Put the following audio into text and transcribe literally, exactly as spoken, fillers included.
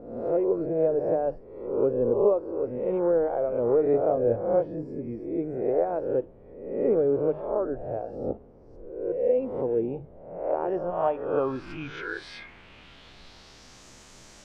He wasn't doing the test. It wasn't in the book. It wasn't anywhere. I don't know where they found the questions to these things they asked, but anyway, it was a much harder test. But thankfully, God isn't like those teachers.